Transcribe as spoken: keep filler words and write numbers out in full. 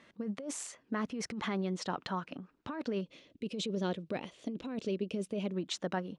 With this, Matthew's companion stopped talking, partly because she was out of breath, and partly because they had reached the buggy.